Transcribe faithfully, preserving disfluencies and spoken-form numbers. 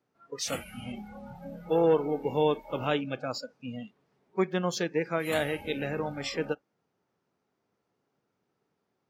उठ सकती हैं और वो बहुत तबाही मचा सकती हैं। कुछ दिनों से देखा गया है कि लहरों में शिद्दत